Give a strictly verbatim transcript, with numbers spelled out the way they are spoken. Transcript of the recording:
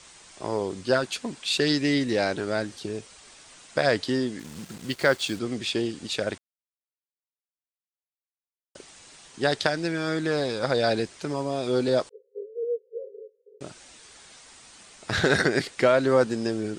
O ya çok şey değil yani belki. Belki birkaç yudum bir şey içer. Ya kendimi öyle hayal ettim ama öyle yap. Galiba dinlemiyorum.